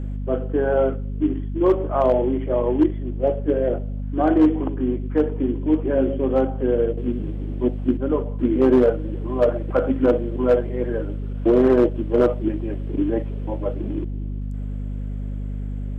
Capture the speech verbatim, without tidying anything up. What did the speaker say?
But uh, it's not our wish. Our wish is that uh, money could be kept in good hands so that uh, we would develop the areas, rural, particularly rural areas, where development is related to poverty.